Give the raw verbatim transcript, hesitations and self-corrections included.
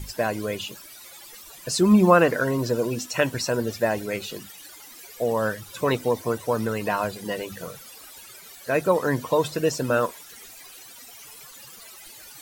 its valuation. Assume you wanted earnings of at least ten percent of this valuation, or twenty-four point four million dollars of net income. Geico earned close to this amount